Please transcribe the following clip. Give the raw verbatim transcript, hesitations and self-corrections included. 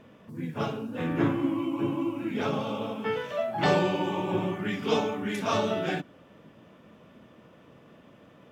Hallelujah. Glory, glory, hallelujah.